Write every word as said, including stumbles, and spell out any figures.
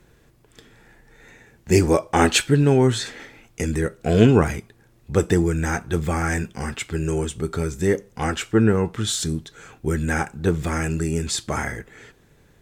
They were entrepreneurs in their own right, but they were not divine entrepreneurs because their entrepreneurial pursuits were not divinely inspired.